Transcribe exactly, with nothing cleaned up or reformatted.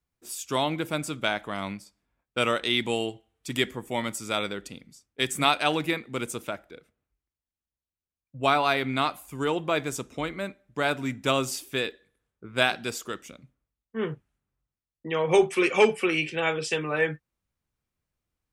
strong defensive backgrounds that are able to get performances out of their teams. It's not elegant, but it's effective. While I am not thrilled by this appointment, Bradley does fit that description. Hmm. You know, hopefully, hopefully he can have a similar